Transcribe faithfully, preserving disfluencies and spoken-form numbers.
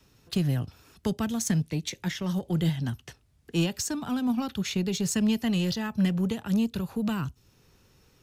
Tivil. Popadla jsem tyč a šla ho odehnat. Jak jsem ale mohla tušit, že se mě ten jeřáb nebude ani trochu bát?